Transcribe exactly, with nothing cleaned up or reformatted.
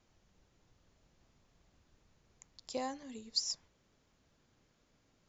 киану ривз